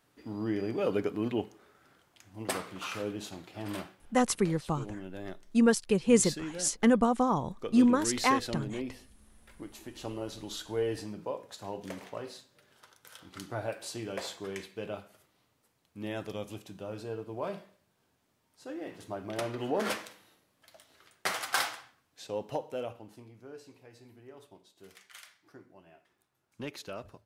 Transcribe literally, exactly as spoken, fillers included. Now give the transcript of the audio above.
really well. They've got the little... I wonder if I can show this on camera. That's for your father. You must get his advice, and above all, you must act on it. Which fits on those little squares in the box to hold them in place. You can perhaps see those squares better now that I've lifted those out of the way. So yeah, just made my own little one. So I'll pop that up on Thingiverse in case anybody else wants to print one out. Next up,